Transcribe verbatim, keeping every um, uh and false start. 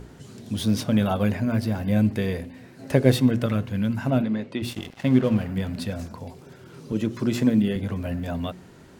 무슨 선인 악을 행하지 아니한 때에 택하심을 따라 되는 하나님의 뜻이 행위로 말미암지 않고 오직 부르시는 이에게로 말미암아